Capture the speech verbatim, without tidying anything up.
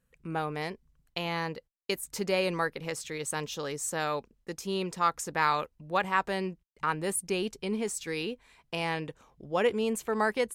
moment, and it's today in market history, essentially. So the team talks about what happened on this date in history and what it means for markets